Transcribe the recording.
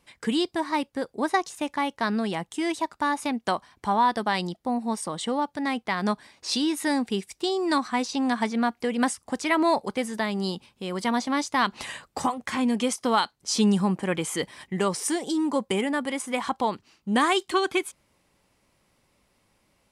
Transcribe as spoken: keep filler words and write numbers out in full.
クリープハイプ尾崎世界観の野球 ひゃくパーセント パワードバイ日本放送ショーアップナイターのシーズンじゅうごの配信が始まっております。こちらもお手伝いに、えー、お邪魔しました。今回のゲストは新日本プロレスロスインゴベルナブレスでハポン内藤哲也